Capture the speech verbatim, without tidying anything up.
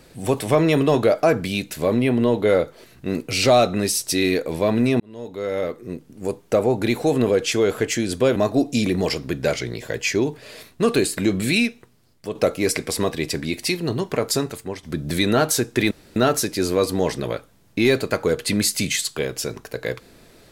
Вот во мне много обид, во мне много жадности, во мне много вот того греховного, от чего я хочу избавиться, могу или, может быть, даже не хочу. Ну, то есть, любви, вот так, если посмотреть объективно, ну, процентов, может быть, двенадцать-тринадцать из возможного. И это такая оптимистическая оценка, такая